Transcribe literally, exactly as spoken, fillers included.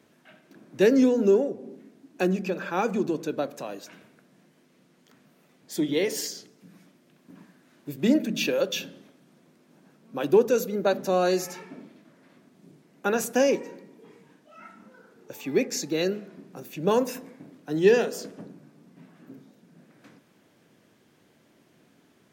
Then you'll know, and you can have your daughter baptized. So yes, we've been to church, my daughter's been baptized, and I stayed. A few weeks again, a few months, and years.